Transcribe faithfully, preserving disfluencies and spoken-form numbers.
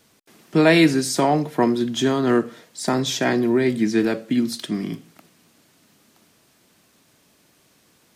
Play the song from the genre Sunshine Reggae that appeals to me.